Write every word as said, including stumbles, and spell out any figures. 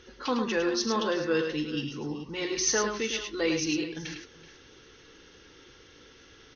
Conjo is not overtly evil, merely selfish, lazy, and